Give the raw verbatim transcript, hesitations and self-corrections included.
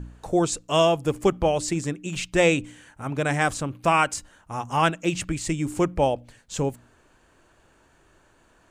course of the football season. Each day I'm going to have some thoughts uh, on H B C U football. So if